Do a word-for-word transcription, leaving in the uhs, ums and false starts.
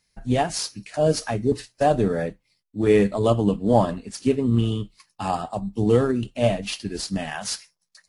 Yes, because I did feather it with a level of one, it's giving me uh, a blurry edge to this mask.